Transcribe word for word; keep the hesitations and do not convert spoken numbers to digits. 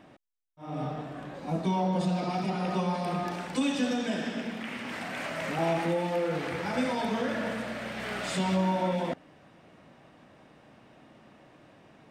Ato ang pasalamatan, ato ang two gentlemen uh, for having over. So